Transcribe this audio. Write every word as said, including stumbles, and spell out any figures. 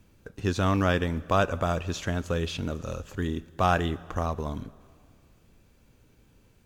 his own writing, but about his translation of the three-body problem.